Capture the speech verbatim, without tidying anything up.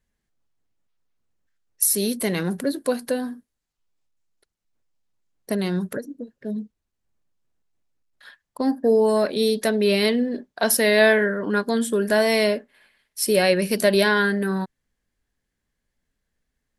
Sí, tenemos presupuesto, tenemos presupuesto con jugo y también hacer una consulta de si hay vegetariano.